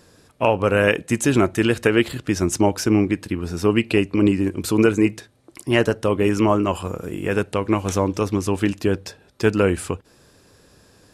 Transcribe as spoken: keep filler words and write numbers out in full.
Aber äh, jetzt ist natürlich dann wirklich bis ans Maximum getrieben. Also so weit geht man nicht, besonders nicht jeden Tag einmal nach, jeden Tag nach Sand, dass man so viel tut, tut laufen.